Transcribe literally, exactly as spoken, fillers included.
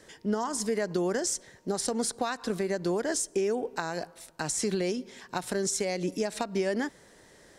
Nós, vereadoras, nós somos quatro vereadoras, eu, a, a Cirlei, a Franciele e a Fabiana.